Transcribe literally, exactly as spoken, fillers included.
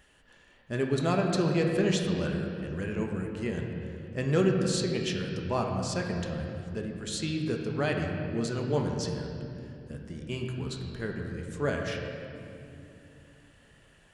And it was not until he had finished the letter and read it over again, and noted the signature at the bottom a second time, that he perceived that the writing was in a woman's hand, that the ink was comparatively fresh,